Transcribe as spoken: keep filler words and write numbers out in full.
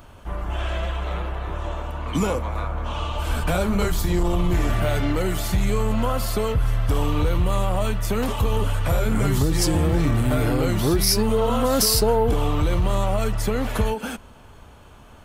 Look, have mercy on me, have mercy on my soul. Don't let my heart turn cold. Have mercy on me, have mercy on my soul. Don't let my heart turn cold.